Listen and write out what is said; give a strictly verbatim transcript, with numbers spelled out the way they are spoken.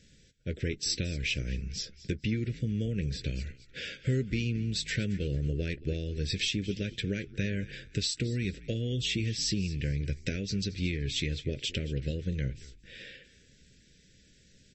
A great star shines, the beautiful morning star. Her beams tremble on the white wall as if she would like to write there the story of all she has seen during the thousands of years she has watched our revolving earth.